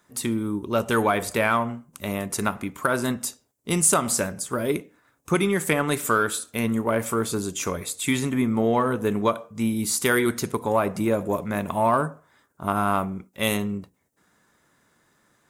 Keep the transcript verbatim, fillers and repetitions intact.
to let their wives down and to not be present in some sense, right? Putting your family first and your wife first is a choice. Choosing to be more than what the stereotypical idea of what men are. Um, and